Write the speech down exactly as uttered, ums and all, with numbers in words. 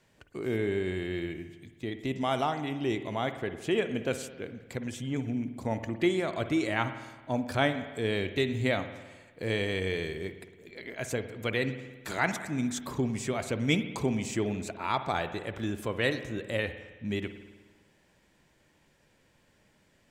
Øh, det, det er et meget langt indlæg og meget kvalificeret, men der kan man sige, at hun konkluderer, og det er omkring øh, den her, øh, altså hvordan granskningskommission, altså Mink-kommissionens arbejde er blevet forvaltet af Mette